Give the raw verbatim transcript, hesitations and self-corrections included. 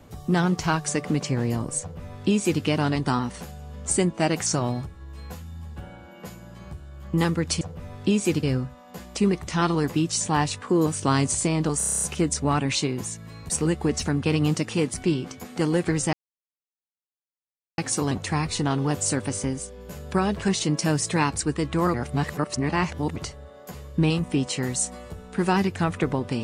Non-toxic materials. Easy to get on and off. Synthetic sole. Number two. Easy to do. Tumic toddler beach slash pool slides sandals kids water shoes. Liquids from getting into kids' feet. Delivers excellent traction on wet surfaces. Broad cushion toe straps with adorable main features. Provide a comfortable base.